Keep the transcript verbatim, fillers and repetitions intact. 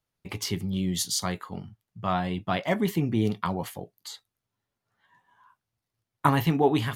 negative news cycle by by everything being our fault. And I think what we have